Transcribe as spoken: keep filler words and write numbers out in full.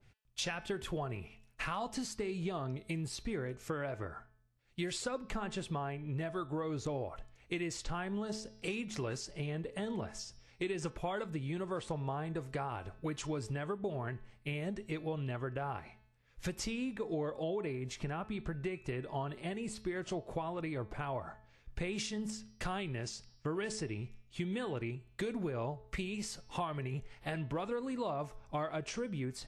Chapter twenty. How to stay young in spirit forever. Your subconscious mind never grows old. It is timeless, ageless, and endless. It is a part of the universal mind of God, which was never born, and it will never die. Fatigue or old age cannot be predicted on any spiritual quality or power. Patience, kindness, veracity, humility, goodwill, peace, harmony, and brotherly love are attributes